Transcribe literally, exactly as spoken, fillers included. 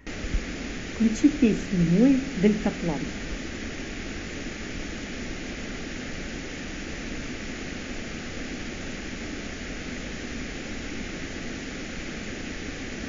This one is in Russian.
Включи песню мой дельтаплан.